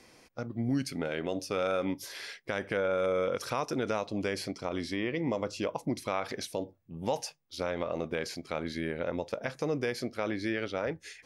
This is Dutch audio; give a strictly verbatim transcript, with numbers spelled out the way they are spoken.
Daar heb ik moeite mee. Want uh, kijk, uh, het gaat inderdaad om decentralisering. Maar wat je je af moet vragen is van wat zijn we aan het decentraliseren? En wat we echt aan het decentraliseren zijn,